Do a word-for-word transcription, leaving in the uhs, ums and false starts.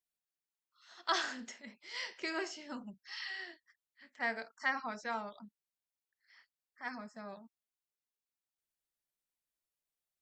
啊，对，Q Q 炫舞太个太好笑了，太好笑了。